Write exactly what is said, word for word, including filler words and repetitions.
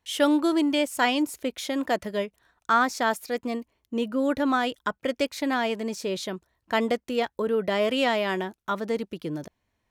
ഷൊങ്കുവിന്റെ science fiction കഥകൾ ആ ശാസ്ത്രജ്ഞൻ നിഗൂഢമായി അപ്രത്യക്ഷനായതിന് ശേഷം കണ്ടെത്തിയ ഒരു ഡയറിയായാണ് അവതരിപ്പിക്കുന്നത്.